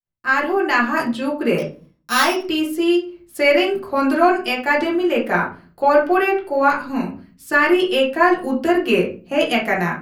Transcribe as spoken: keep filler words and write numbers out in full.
ᱟᱨᱦᱚᱸ ᱱᱟᱦᱟᱜ ᱡᱩᱜᱽ ᱨᱮ ᱟᱭ ᱴᱤ ᱥᱤ ᱥᱮᱨᱮᱧ ᱠᱷᱚᱸᱫᱽᱨᱚᱱ ᱮᱠᱟᱰᱮᱢᱤ ᱞᱮᱠᱟ ᱠᱚᱨᱯᱳᱨᱮᱴ ᱠᱚᱣᱟᱜ ᱦᱚᱸ ᱥᱟᱹᱨᱤ ᱮᱠᱟᱞ ᱩᱛᱟᱹᱨ ᱜᱮ ᱦᱮᱡ ᱟᱠᱟᱱᱟ ᱾